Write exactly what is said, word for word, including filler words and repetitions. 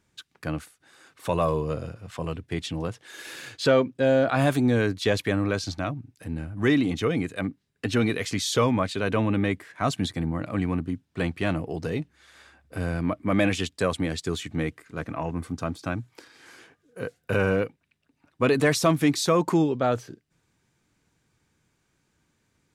kind of follow uh, follow the pitch and all that. So uh, I'm having uh, jazz piano lessons now and uh, really enjoying it. I'm enjoying it actually so much that I don't want to make house music anymore. I only want to be playing piano all day. Uh, my, my manager tells me I still should make like an album from time to time. Uh, uh, but there's something so cool about